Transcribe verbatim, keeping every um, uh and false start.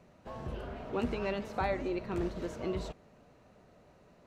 One thing that inspired me to come into this industry